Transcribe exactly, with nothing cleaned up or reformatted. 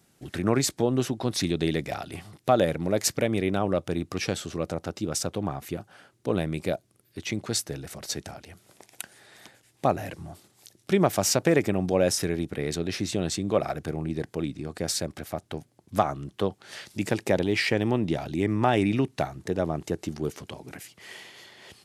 Utri non rispondo sul consiglio dei legali. Palermo, l'ex premier in aula per il processo sulla trattativa Stato-mafia, polemica cinque Stelle Forza Italia. Palermo. Prima fa sapere che non vuole essere ripreso, decisione singolare per un leader politico che ha sempre fatto vanto di calcare le scene mondiali e mai riluttante davanti a tivù e fotografi.